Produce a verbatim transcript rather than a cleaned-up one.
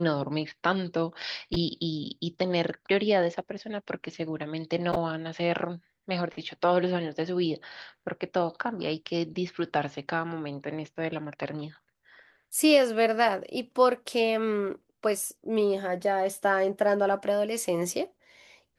no dormir tanto y, y, y tener prioridad de esa persona porque seguramente no van a ser, mejor dicho, todos los años de su vida, porque todo cambia, hay que disfrutarse cada momento en esto de la maternidad. Sí, es verdad. Y porque, mm, pues, mi hija ya está entrando a la preadolescencia